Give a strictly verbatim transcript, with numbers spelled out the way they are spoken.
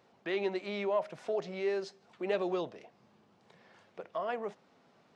Being in the E U after forty years, we never will be. But I